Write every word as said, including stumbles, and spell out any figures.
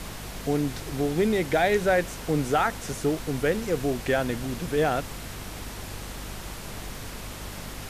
Und worin ihr geil seid und sagt es so. Und wenn ihr wo gerne gut wärt,